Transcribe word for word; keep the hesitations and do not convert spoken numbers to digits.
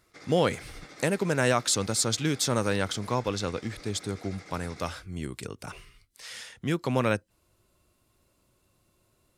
Moi! Ennen kuin mennään jaksoon, tässä olisi lyhyt sana tämän jakson kaupalliselta yhteistyökumppanilta Mewkiltä. Mewk on monelle